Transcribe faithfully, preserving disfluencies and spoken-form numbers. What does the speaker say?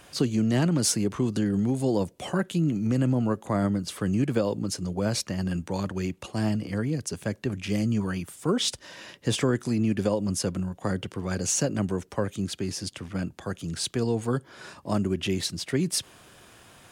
also unanimously approved the removal of parking minimum requirements for new developments in the West and in Broadway Plan area. It's effective January first. Historically, new developments have been required to provide a set number of parking spaces to prevent parking spillover onto adjacent streets.